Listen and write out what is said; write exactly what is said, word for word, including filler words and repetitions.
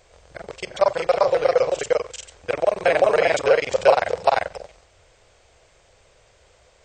Now we keep talking about the Holy Ghost. Then one man, one man's ready to die in the Bible.